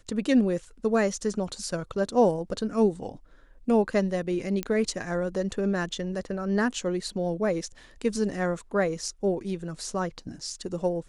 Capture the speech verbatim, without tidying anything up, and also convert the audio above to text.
To begin with, the West is not a circle at all, but an oval, nor can there be any greater error than to imagine that an unnaturally small waist gives an air of grace, or even of slightness, to the whole